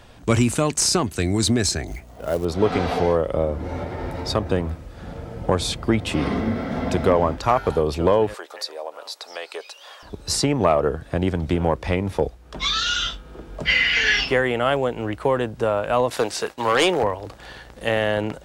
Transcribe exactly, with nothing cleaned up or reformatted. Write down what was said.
but he felt something was missing. I was looking for uh, something more screechy to go on top of those low frequency elements to make it seem louder and even be more painful. Gary and I went and recorded uh, elephants at Marine World, and